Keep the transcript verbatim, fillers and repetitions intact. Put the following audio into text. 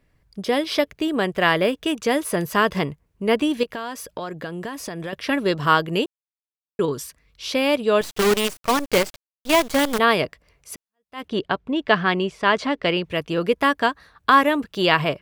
जल शक्ति मंत्रालय के जल संसाधन, नदी विकास और गंगा संरक्षण विभाग ने रोज़, शेयर योर स्टोरीज़ कॉन्टेस्ट या जल नायक, सफलता की अपनी कहानी साझा करें प्रतियोगिता का आरंभ किया है।